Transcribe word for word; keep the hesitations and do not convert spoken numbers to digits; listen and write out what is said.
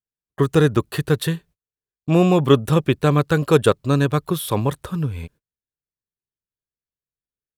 ପ୍ରକୃତରେ ଦୁଃଖିତ ଯେ ମୁଁ ମୋ ବୃଦ୍ଧ ପିତାମାତାଙ୍କ ଯତ୍ନ ନେବାକୁ ସମର୍ଥ ନୁହେଁ।